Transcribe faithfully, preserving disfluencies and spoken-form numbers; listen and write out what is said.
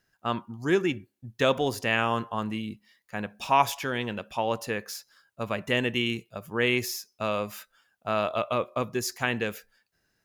um, really doubles down on the kind of posturing and the politics of identity, of race, of uh, of, of this kind of